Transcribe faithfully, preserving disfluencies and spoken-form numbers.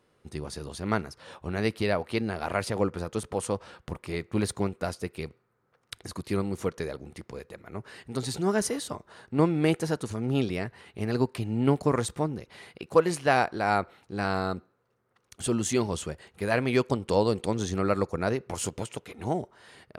te digo, hace dos semanas, o nadie quiera o quieren agarrarse a golpes a tu esposo porque tú les contaste que discutieron muy fuerte de algún tipo de tema, ¿no? Entonces, no hagas eso. No metas a tu familia en algo que no corresponde. ¿Cuál es la, la, la solución, Josué? ¿Quedarme yo con todo entonces y no hablarlo con nadie? Por supuesto que no.